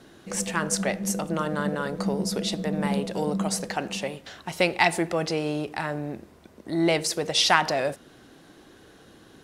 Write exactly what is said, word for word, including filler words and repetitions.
Transcripts of nine nine nine calls which have been made all across the country. I think everybody um, lives with a shadow of